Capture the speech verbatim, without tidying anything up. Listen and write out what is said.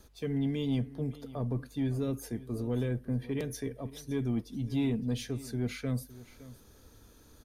Тем не менее, пункт об активизации позволяет Конференции обследовать идеи насчет совершенства